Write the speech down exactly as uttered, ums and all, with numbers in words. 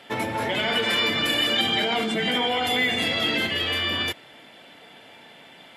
Can I have a second award, please?